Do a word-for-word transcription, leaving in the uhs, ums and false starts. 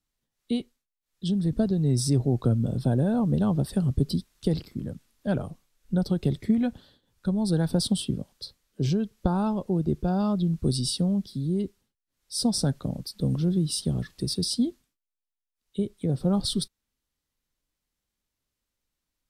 Et je ne vais pas donner zéro comme valeur, mais là on va faire un petit calcul. Alors, notre calcul commence de la façon suivante. Je pars au départ d'une position qui est cent cinquante. Donc je vais ici rajouter ceci, et il va falloir soustraire.